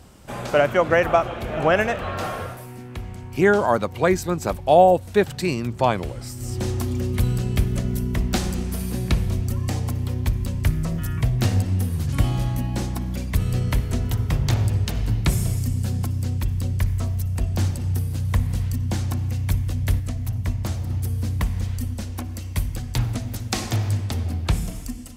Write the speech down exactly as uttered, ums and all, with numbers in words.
But I feel great about winning it. Here are the placements of all fifteen finalists.